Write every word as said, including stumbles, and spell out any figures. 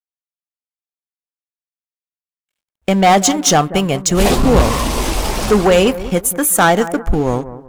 Imagine jumping into a pool. The wave hits the side of the pool